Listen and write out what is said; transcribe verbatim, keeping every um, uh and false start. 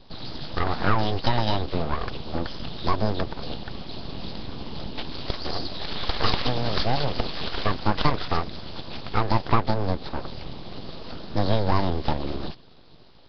Kalau kalian tua, jadi begini. Tapi negara terpaksa ada problem besar. Jadi lain kali.